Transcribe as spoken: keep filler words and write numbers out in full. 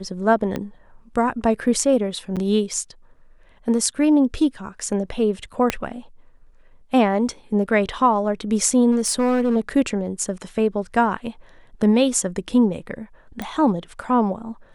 of Lebanon, brought by crusaders from the east, and the screaming peacocks in the paved courtway. And in the great hall are to be seen the sword and accoutrements of the fabled Guy, the mace of the Kingmaker, the helmet of Cromwell,